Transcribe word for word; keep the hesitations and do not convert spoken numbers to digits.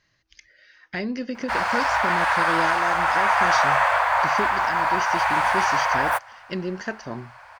Eingewickelt erfolgt beim Materialladen drei Flaschen, gefüllt mit einer durchsichtigen Flüssigkeit, in dem Karton.